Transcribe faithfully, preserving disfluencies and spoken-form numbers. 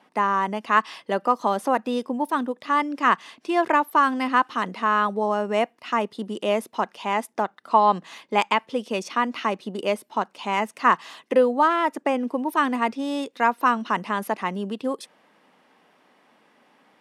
ดาห์นะคะแล้วก็ขอสวัสดีคุณผู้ฟังทุกท่านค่ะที่รับฟังนะคะผ่านทาง ดับเบิลยู ดับเบิลยู ดับเบิลยู ดอท ไทย พี บี เอส พอดแคสต์ ดอท คอม และแอปพลิเคชัน Thai พี บี เอส Podcast ค่ะหรือว่าจะเป็นคุณผู้ฟังนะคะที่รับฟังผ่านทางสถานีวิทยุ